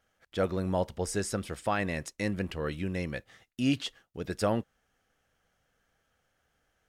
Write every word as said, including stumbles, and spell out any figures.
juggling multiple systems for finance, inventory, you name it, each with its own